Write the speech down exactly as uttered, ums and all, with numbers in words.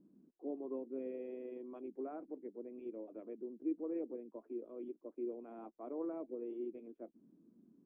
cómodos de manipular porque pueden ir o a través de un trípode o pueden cogido, o ir cogido a una farola, o puede ir en el